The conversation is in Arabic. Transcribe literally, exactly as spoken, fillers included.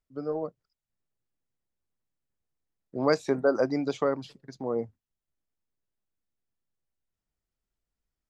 بنوع. الممثل ده القديم ده شوية، مش فاكر اسمه ايه.